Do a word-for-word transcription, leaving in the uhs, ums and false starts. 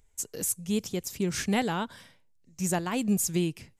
es geht jetzt viel schneller. Dieser Leidensweg,